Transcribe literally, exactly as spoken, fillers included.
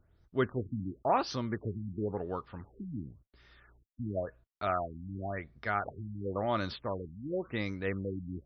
which was going to be awesome because you'd be able to work from home. You know, uh, when I got hired on and started working, they made you